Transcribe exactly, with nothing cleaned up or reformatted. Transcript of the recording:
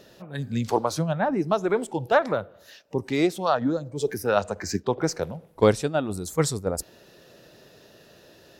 la información a nadie. Es más, debemos contarla, porque eso ayuda incluso a que se, hasta que el sector crezca, ¿no? Coerciona los esfuerzos de las